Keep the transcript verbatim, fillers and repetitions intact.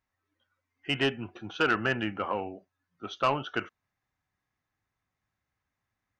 He didn't consider mending the hole; the stones could